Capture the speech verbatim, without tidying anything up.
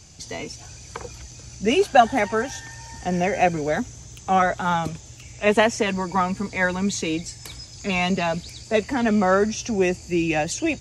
these days. These bell peppers, and they're everywhere, are, um, as I said, were grown from heirloom seeds. And um, they've kind of merged with the uh, sweet